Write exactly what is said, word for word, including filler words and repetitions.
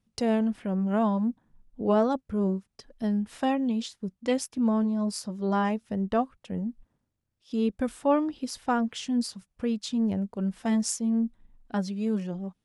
returned from Rome, well approved and furnished with testimonials of life and doctrine, he performed his functions of preaching and confessing as usual.